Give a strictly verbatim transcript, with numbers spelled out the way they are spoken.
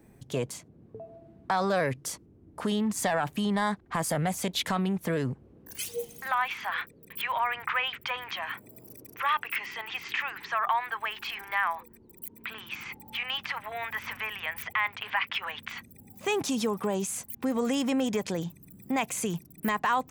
It. Alert. Queen Seraphina has a message coming through. Lysa, you are in grave danger. Brabicus and his troops are on the way to you now. Please, you need to warn the civilians and evacuate. Thank you, Your Grace. We will leave immediately. Nexi, map out